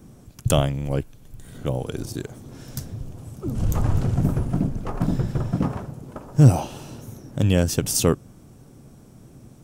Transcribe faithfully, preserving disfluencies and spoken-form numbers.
dying like always, yeah. And yes, you have to start